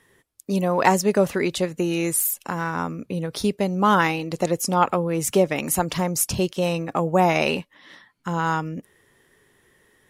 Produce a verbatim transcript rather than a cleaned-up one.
you know, as we go through each of these, um, you know, keep in mind that it's not always giving, sometimes taking away, um,